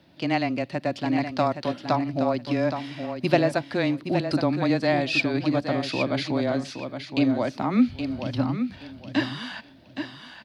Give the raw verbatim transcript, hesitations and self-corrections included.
Én elengedhetetlennek tartottam, hogy mivel ez a könyv, úgy tudom, hogy az első hivatalos olvasója az én voltam. Így van.